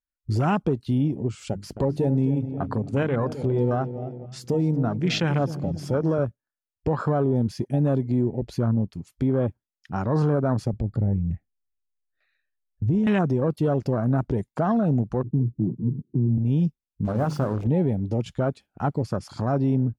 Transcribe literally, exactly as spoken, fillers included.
V zápätí, už však spotený, ako dvere od chlieva, stojím na vyšehradskom sedle, pochvaľujem si energiu obsiahnutú v pive a rozhliadam sa po krajine. Výhľad je odtiaľto aj napriek kalnému počasí, no ja sa už neviem dočkať, ako sa schladím